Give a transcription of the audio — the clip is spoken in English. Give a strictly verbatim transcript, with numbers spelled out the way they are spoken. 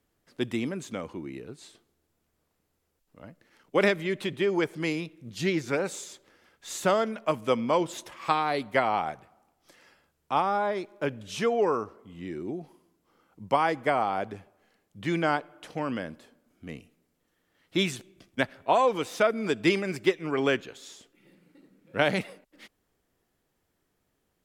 The demons know who he is. Right? What have you to do with me, Jesus, Son of the Most High God? I adjure you, by God, do not torment me. He's all of a sudden the demon's getting religious, right?